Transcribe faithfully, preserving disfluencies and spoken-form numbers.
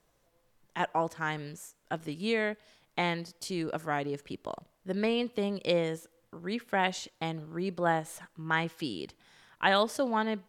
at all times of the year and to a variety of people. The main thing is refresh and re-bless my feed. I also want to